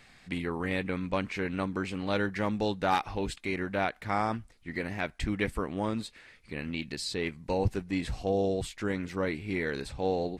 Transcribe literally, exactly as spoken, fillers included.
be a random bunch of numbers and letter jumble dot hostgator dot com. You're going to have two different ones. You're going to need to save both of these whole strings right here, this whole